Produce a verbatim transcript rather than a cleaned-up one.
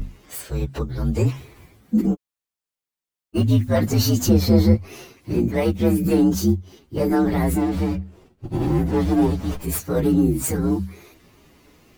swoje poglądy. I bardzo się cieszę, że dwaj prezydenci jadą razem, że mają jakieś te spory między sobą.